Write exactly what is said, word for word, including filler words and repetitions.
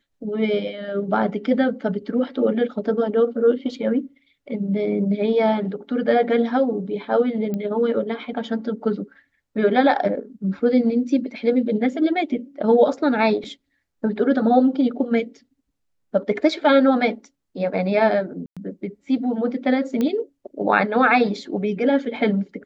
و- وبعد كده فبتروح تقول لخطيبها اللي هو فاروق الفيشاوي ان ان هي الدكتور ده جالها وبيحاول ان هو يقول لها حاجه عشان تنقذه. بيقول لها لا، المفروض ان انتي بتحلمي بالناس اللي ماتت، هو اصلا عايش. فبتقول له طب ما هو ممكن يكون مات. فبتكتشف على ان هو مات. يعني هي ب- بتسيبه لمده ثلاث سنين وان هو عايش وبيجي لها في الحلم.